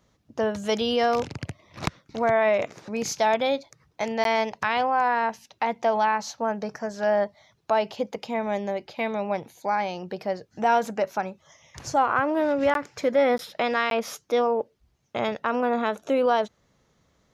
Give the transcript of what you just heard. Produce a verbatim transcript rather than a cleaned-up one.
the video where I restarted, and then I laughed at the last one because the bike hit the camera and the camera went flying, because that was a bit funny. So I'm gonna react to this, and I still, and I'm gonna have three lives.